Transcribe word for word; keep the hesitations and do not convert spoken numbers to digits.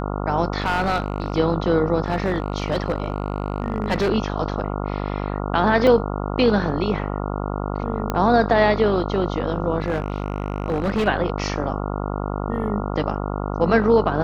然后他呢已经就是说他是瘸腿，他只有一条腿，然后他就病得很厉害，然后呢大家就就觉得说是我们可以把它给吃了，嗯，对吧？我们如果把它